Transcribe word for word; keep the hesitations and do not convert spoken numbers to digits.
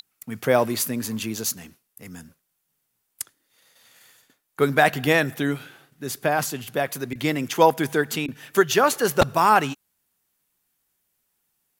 We pray all these things in Jesus' name. Amen. Going back again through this passage, back to the beginning, twelve through thirteen. For just as the body